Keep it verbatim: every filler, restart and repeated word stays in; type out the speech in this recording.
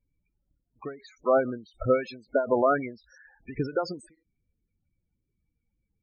Greeks, Romans, Persians, Babylonians, because it doesn't fit